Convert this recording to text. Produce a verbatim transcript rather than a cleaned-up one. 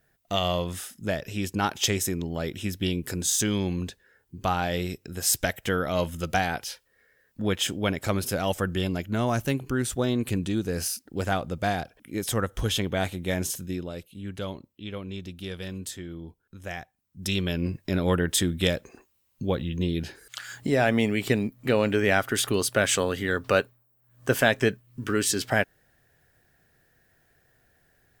of that he's not chasing the light. He's being consumed by the specter of the bat, which when it comes to Alfred being like, no, I think Bruce Wayne can do this without the bat, it's sort of pushing back against the, like, you don't, you don't need to give in to that demon in order to get what you need. Yeah. I mean, we can go into the after school special here, but the fact that Bruce is practicing